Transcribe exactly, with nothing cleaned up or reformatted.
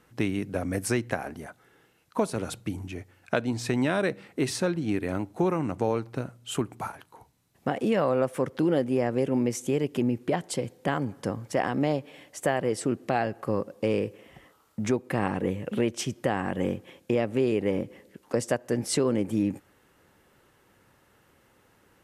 di, da mezza Italia. Cosa la spinge ad insegnare e salire ancora una volta sul palco? Ma io ho la fortuna di avere un mestiere che mi piace tanto. Cioè, a me stare sul palco e giocare, recitare e avere questa attenzione di